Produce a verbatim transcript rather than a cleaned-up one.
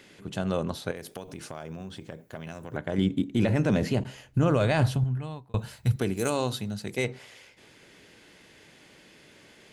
escuchando, no sé, Spotify, música, caminando por la calle, y, y la gente me decía, no lo hagas, sos un loco, es peligroso y no sé qué.